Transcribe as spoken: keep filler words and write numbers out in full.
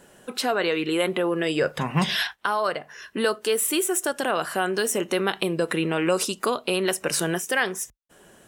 mucha variabilidad entre uno y otro. Uh-huh. Ahora, lo que sí se está trabajando es el tema endocrinológico en las personas trans.